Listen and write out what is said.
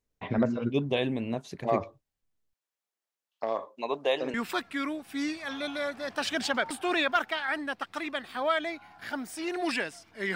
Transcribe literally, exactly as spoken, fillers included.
احنا مثلا ضد علم النفس كفكره. اه احنا ضد علم يفكروا في تشغيل شباب. اسطوريه بركه عندنا تقريبا حوالي خمسين مجاز.